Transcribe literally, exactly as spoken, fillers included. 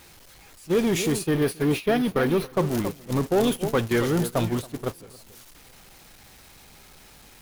Следующая серия совещаний пройдет в Кабуле, и мы полностью поддерживаем Стамбульский процесс.